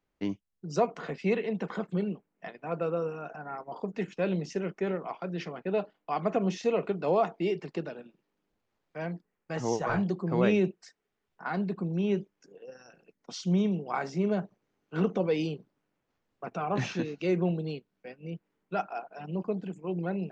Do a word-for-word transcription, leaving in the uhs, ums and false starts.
ايه. بالظبط، خفير انت تخاف منه يعني. ده ده ده, ده انا ما خفتش بتهيألي من سيريال كيرر او حد شبه كده، او عامه مش سيريال كيرر، ده هو واحد بيقتل كده لل- فاهم. بس هو عنده هواية. كميه، عنده كميه آه، تصميم وعزيمه غير طبيعيين، ما تعرفش جايبهم منين، فاهمني. لا، نو كونتري في رود مان